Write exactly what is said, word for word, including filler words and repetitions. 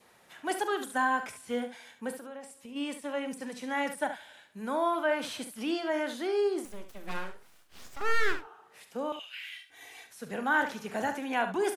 Мы с тобой в ЗАГСе, мы с тобой расписываемся, начинается новая счастливая жизнь. Что? В супермаркете, когда ты меня быстро